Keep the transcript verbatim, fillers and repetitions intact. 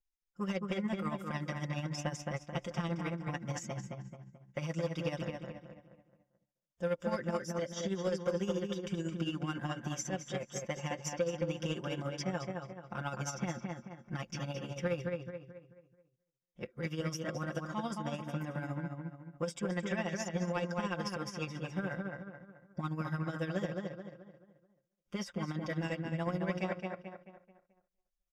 who had been the girlfriend of the named suspect at the time Rick went missing. They had lived together. The report notes that she was believed to be one of the subjects that had stayed in the Gateway Motel on August tenth, nineteen eighty-three. It reveals that one of the calls made from the room was to an address in White Cloud associated with her, one where her mother lived. This woman denied knowing Rick.